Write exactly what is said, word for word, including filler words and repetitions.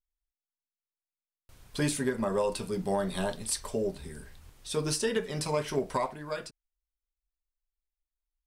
Please forgive my relatively boring hat, it's cold here. So the state of intellectual property rights